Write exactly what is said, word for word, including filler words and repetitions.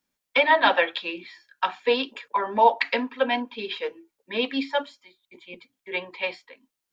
In another case, a fake or mock implementation may be substituted during testing.